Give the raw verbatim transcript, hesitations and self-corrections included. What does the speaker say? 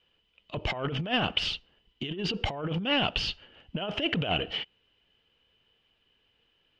a part of maps. It is a part of maps. Now think about it.